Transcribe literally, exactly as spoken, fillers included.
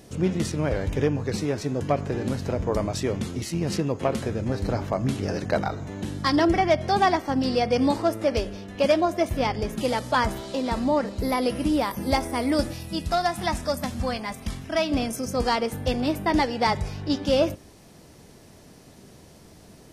dos mil diecinueve queremos que sigan siendo parte de nuestra programación y sigan siendo parte de nuestra familia del canal. A nombre de toda la familia de Mojos T V, queremos desearles que la paz, el amor, la alegría, la salud y todas las cosas buenas reinen en sus hogares en esta Navidad y que este